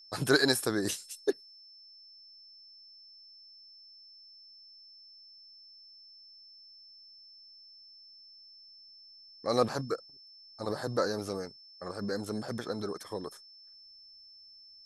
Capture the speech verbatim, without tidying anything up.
عن طريق انستا باي. انا بحب انا بحب ايام زمان. انا بحب ايام زمان، ما بحبش ايام دلوقتي خالص.